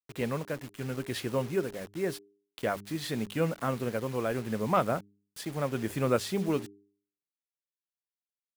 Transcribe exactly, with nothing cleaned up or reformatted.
κενών κατοικιών εδώ και σχεδόν δύο δεκαετίες και αυξήσεις ενοικίων άνω των εκατό δολαρίων την εβδομάδα, σύμφωνα με τον διευθύνοντα σύμβουλο της